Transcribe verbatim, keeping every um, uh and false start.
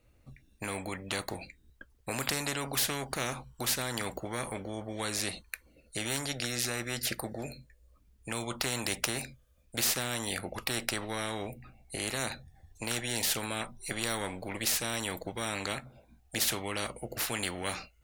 n'oguddako. Omutendera ogusooka gusaanye okuba ogw'obuwaze. Ebyenjigiriza eby'ekikugu n'obutendeke bisaanye okuteekebwawo era n'ebyensoma ebya waggulu bisaanye okuba nga bisobola okufunibwa.